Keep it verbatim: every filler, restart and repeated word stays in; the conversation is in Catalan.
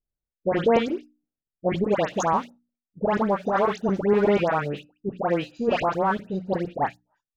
Per ell, el dia d'això, ja no mostrava el somriure irònic i pareixia parlant sinceritat.